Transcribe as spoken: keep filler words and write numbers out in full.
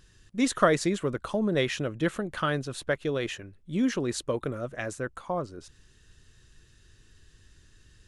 These crises were the culmination of different kinds of speculation, usually spoken of as their causes.